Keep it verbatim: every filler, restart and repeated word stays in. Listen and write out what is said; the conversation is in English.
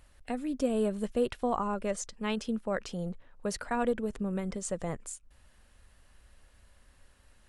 Every day of the fateful August nineteen fourteen was crowded with momentous events.